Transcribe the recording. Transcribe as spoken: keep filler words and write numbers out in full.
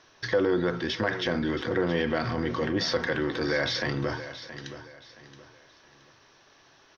Fészkelődött és megcsendült örömében, amikor visszakerült az erszénybe.